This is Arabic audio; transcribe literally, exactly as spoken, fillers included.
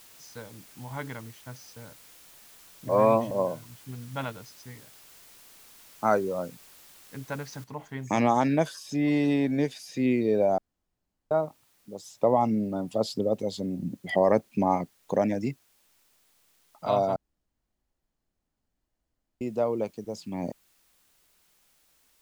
ناس مهاجرة، مش ناس اللي هي اه مش اه مش من البلد أساسية. ايوه ايوه. أنت نفسك تروح فين طيب؟ انا عن نفسي نفسي، بس طبعا ما ينفعش دلوقتي عشان الحوارات مع اوكرانيا دي. اه آه، فاهم. في دولة كده اسمها